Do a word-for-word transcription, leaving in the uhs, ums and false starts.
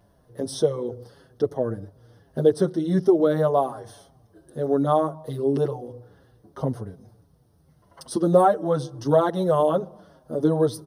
and so departed. And they took the youth away alive, and were not a little comforted. So the night was dragging on. Uh, there was